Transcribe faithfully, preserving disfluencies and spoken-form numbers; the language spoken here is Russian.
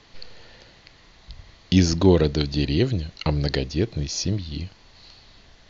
Из города в деревню о многодетной семьи.